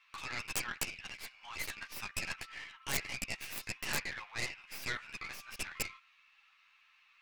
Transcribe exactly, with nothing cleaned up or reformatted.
put on the turkey and it's moist and it's succulent. I think it's a spectacular way of serving the Christmas turkey.